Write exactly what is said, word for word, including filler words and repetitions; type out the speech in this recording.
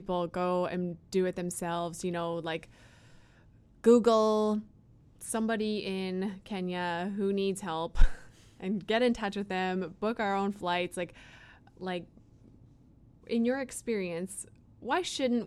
People go and do it themselves, you know, like Google somebody in Kenya who needs help and get in touch with them, book our own flights. Like, like in your experience, why shouldn't